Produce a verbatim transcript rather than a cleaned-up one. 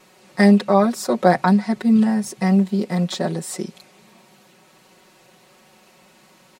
and also by unhappiness, envy and jealousy.